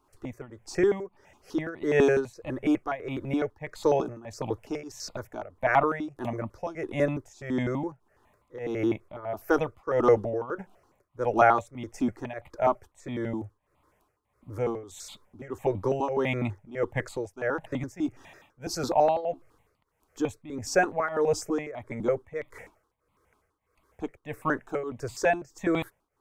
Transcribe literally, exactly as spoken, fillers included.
P thirty-two. Here is an eight by eight NeoPixel in a nice little case. I've got a battery, and I'm going to plug it into a uh, Feather Proto board that allows me to connect up to those beautiful glowing NeoPixels there. You can see this is all just being sent wirelessly. I can go pick, pick different code to send to it.